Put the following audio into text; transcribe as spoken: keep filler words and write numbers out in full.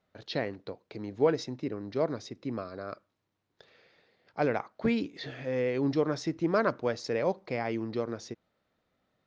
per cento che mi vuole sentire un giorno a settimana allora qui, ehm, un giorno a settimana può essere o che hai un giorno a se